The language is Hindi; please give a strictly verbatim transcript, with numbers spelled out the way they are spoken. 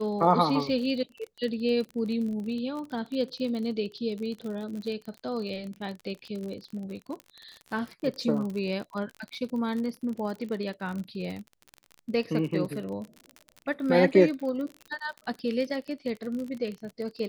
तो हाँ हाँ उसी हाँ। से ही रिलेटेड ये पूरी मूवी है और काफी अच्छी है। मैंने देखी है अभी, थोड़ा मुझे एक हफ्ता हो गया है इनफैक्ट देखे हुए इस मूवी को। काफी अच्छी अच्छा। मूवी है और अक्षय कुमार ने इसमें बहुत ही बढ़िया काम किया है। देख हम्म सकते हम्म हो हम्म। फिर वो। बट मैंने मैं तो कि ये बोलूँ यार, आप अकेले जाके थिएटर में भी देख सकते हो, अकेले